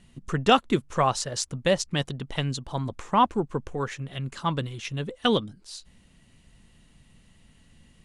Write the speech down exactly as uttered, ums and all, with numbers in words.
The productive process, the best method depends upon the proper proportion and combination of elements.